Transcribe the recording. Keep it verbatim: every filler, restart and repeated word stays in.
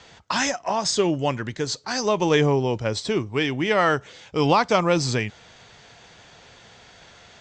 I also wonder, because I love Alejo Lopez too. We, we are, Locked On Reds is a